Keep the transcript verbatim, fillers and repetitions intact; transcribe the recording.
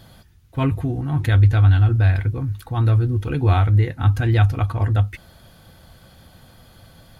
Qualcuno, che abitava nell'albergo, quando ha veduto le guardie, ha tagliato la corda a piombo.